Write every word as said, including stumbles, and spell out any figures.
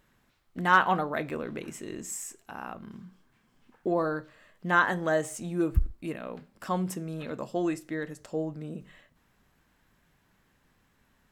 not on a regular basis, um, or not unless you have, you know, come to me or the Holy Spirit has told me